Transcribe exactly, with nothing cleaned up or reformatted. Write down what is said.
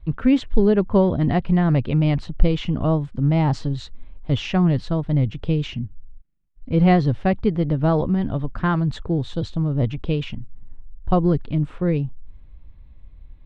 Increased political and economic emancipation of the masses has shown itself in education. It has affected the development of a common school system of education, public and free.